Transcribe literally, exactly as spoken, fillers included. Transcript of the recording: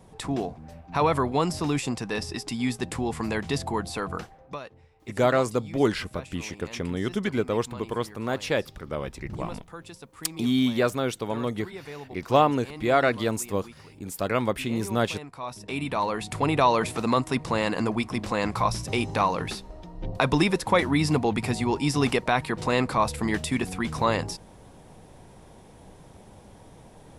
tool. However, one solution to this is to use the tool from their Discord server. But и гораздо больше подписчиков, чем на Ютубе, для того, чтобы просто начать продавать рекламу. И я знаю, что во многих рекламных пиар-агентствах Инстаграм вообще не значит. I believe it's quite reasonable because you will easily get back your plan cost from your two to three clients.